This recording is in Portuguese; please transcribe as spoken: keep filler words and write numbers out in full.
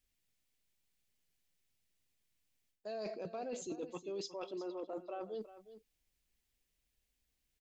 É, é parecida, porque o esporte é mais voltado para a aventura.